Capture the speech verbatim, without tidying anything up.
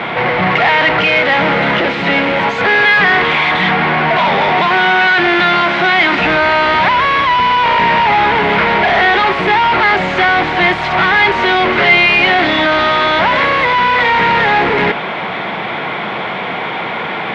Gotta get out your feet tonight. Oh, I wanna run off and fly. And I'll tell myself it's fine to be alone.